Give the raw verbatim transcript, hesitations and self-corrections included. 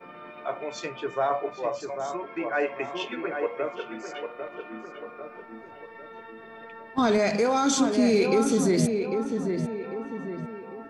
a conscientizar a população sobre a efetiva importância disso. Olha, eu acho que esse exercício